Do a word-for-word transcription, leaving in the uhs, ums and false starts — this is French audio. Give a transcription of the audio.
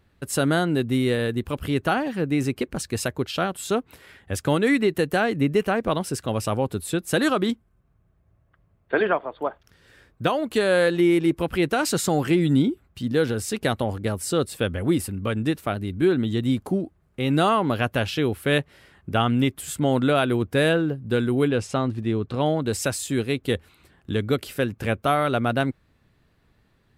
cette semaine des, euh, des propriétaires des équipes parce que ça coûte cher, tout ça. Est-ce qu'on a eu des détails? Des détails, pardon, c'est ce qu'on va savoir tout de suite. Salut, Robbie! Salut, Jean-François! Donc, euh, les, les propriétaires se sont réunis. Puis là, je sais, quand on regarde ça, tu fais, ben oui, c'est une bonne idée de faire des bulles, mais il y a des coûts énormes rattachés au fait d'emmener tout ce monde-là à l'hôtel, de louer le centre Vidéotron, de s'assurer que le gars qui fait le traiteur, la madame